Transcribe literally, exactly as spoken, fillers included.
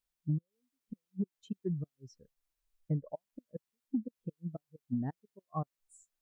Merlin became his chief advisor, and also assisted the king by his magical arts.